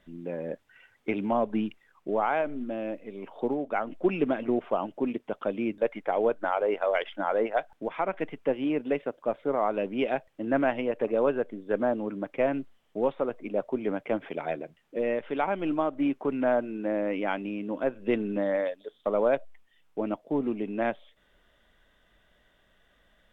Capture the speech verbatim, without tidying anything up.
الماضي وعام الخروج عن كل مألوف وعن كل التقاليد التي تعودنا عليها وعشنا عليها. وحركة التغيير ليست قاصرة على بيئة، إنما هي تجاوزت الزمان والمكان ووصلت إلى كل مكان في العالم. في العام الماضي كنا يعني نؤذن للصلوات ونقول للناس